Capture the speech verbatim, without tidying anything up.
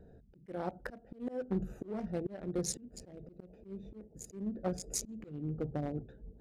Die Grabkapelle und Vorhalle an der Südseite der Kirche sind aus Ziegeln gebaut.